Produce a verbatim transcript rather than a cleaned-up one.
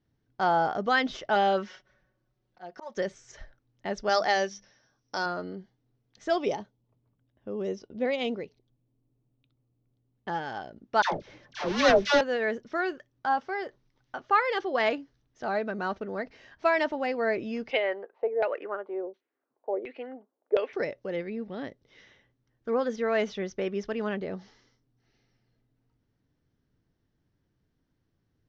uh, a bunch of uh, cultists, as well as um, Sylvia, who is very angry. Uh, but uh, you're further, further, uh, fur, uh, far enough away. Sorry, my mouth wouldn't work. Far enough away where you can figure out what you want to do, or you can go for it, whatever you want. The world is your oysters, babies. What do you want to do?